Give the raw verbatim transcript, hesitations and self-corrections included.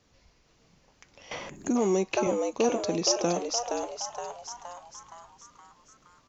калмыкия город элиста